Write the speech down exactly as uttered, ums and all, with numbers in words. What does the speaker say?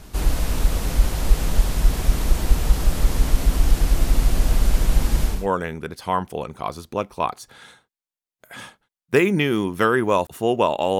Warning that it's harmful and causes blood clots. They knew very well, full well, all